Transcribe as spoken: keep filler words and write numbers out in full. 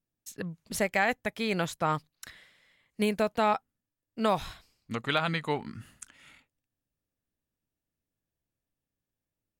sekä että kiinnostaa. Niin tota, no. No kyllähän niinku,